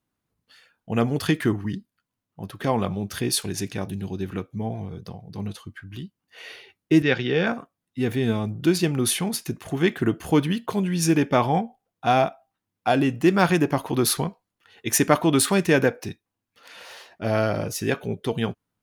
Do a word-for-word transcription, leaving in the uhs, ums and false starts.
On a montré que oui. En tout cas, on l'a montré sur les écarts du neurodéveloppement, heu, dans dans notre publi et derrière, il y avait un deuxième notion, c'était de prouver que le produit conduisait les parents à aller démarrer des parcours de soins et que ces parcours de soins étaient adaptés. Heu, c'est-à-dire qu'on t'orient